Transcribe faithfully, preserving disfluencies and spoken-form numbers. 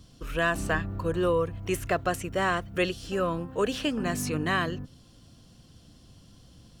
raza, color, discapacidad, religión, origen nacional,